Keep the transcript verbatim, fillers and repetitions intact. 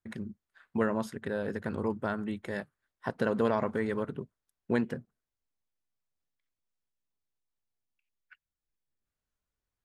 أماكن بره مصر كده، إذا كان أوروبا أمريكا، حتى لو دول عربية برضو. وأنت؟